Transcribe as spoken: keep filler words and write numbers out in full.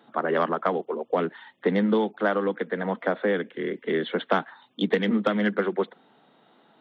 para llevarla a cabo, con lo cual, teniendo claro lo que tenemos que hacer, que, que eso está, y teniendo también el presupuesto